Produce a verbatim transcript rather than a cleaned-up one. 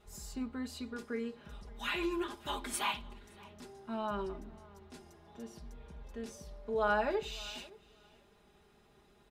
Super, super pretty. Why are you not focusing? Um, this, this blush.